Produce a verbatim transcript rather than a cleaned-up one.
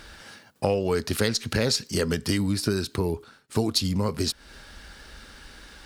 Og det falske pas, jamen det udstedes på få timer, hvis